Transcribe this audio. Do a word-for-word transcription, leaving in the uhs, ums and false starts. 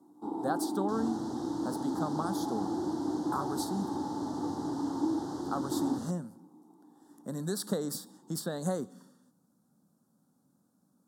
That story has become my story. I receive it. I receive him. And in this case, he's saying, hey,